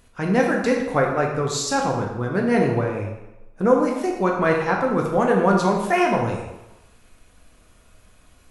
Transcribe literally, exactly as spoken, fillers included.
I never did quite like those settlement women anyway, and only think what might happen with one in one's own family.